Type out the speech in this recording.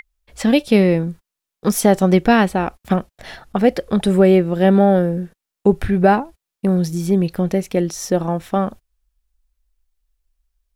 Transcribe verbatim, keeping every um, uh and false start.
c'est vrai que on s'y attendait pas à ça. Enfin, en fait, on te voyait vraiment euh, au plus bas et on se disait mais quand est-ce qu'elle sera enfin